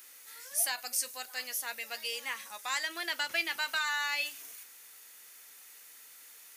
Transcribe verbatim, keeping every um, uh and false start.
sa pagsuporta nyo sa aming Mag-iina. O, paalam muna. Bye-bye na. Bye-bye!